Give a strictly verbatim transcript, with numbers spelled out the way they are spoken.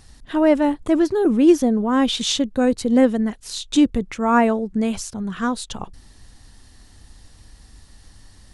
However, there was no reason why she should go to live in that stupid dry old nest on the housetop.